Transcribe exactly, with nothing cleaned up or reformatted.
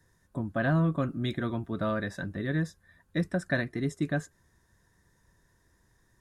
Comparado con microcomputadores anteriores, estas características